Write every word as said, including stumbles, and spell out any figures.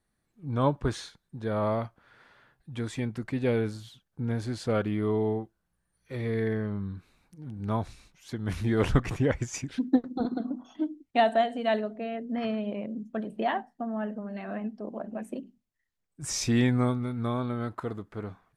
No, pues ya yo siento que ya es necesario. em, no, se me olvidó lo que te iba a decir. ¿Qué vas a decir algo que de policía, como algún evento o algo así? Sí, no, no, no, no me acuerdo, pero,